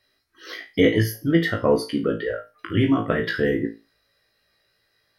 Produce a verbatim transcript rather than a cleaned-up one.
Er ist Mitherausgeber der "Bremer Beiträge".